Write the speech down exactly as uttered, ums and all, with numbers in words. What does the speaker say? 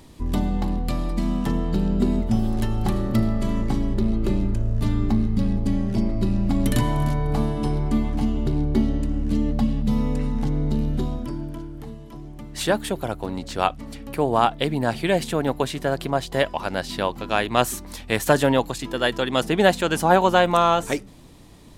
市役所からこんにちは。今日は海老名平市長にお越しいただきましてお話を伺います。えー、スタジオにお越しいただいております海老名市長です。おはようございます。はい、